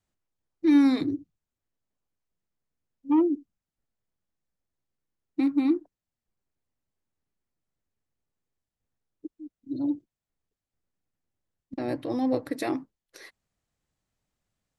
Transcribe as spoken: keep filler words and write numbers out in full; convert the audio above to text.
Hmm. Hı hı. Hı. Evet, ona bakacağım.